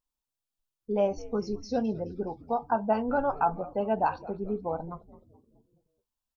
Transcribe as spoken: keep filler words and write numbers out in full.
Le esposizioni del gruppo avvengono a Bottega d'Arte di Livorno.